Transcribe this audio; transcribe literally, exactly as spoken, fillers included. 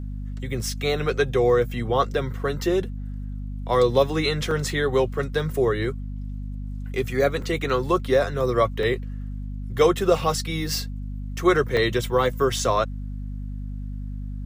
You can scan them at the door. If you want them printed, our lovely interns here will print them for you. If you haven't taken a look yet, another update, go to the Huskies Twitter page. That's where I first saw it.